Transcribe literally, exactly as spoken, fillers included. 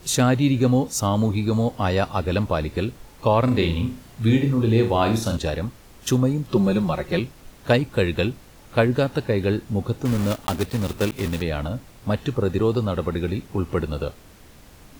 ശാരീരികമോ സാമൂഹികമോ ആയ അകലം പാലിക്കൽ, ക്വാറന്റൈനിംഗ്, വീടിനുള്ളിലെ വായുസഞ്ചാരം, ചുമയും തുമ്മലും മറയ്ക്കൽ, കൈ കഴുകൽ, കഴുകാത്ത കൈകൾ മുഖത്തുനിന്ന് അകറ്റി നിർത്തൽ എന്നിവയാണ് മറ്റ് പ്രതിരോധ നടപടികളിൽ ഉൾപ്പെടുന്നത്.